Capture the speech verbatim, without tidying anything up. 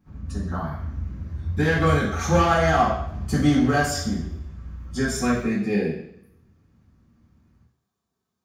to God. They're going to cry out to be rescued, just like they did